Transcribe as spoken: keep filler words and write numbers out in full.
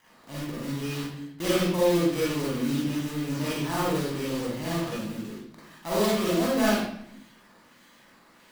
And indeed, getting forward there were meetings in the way how they were helping you. However, what about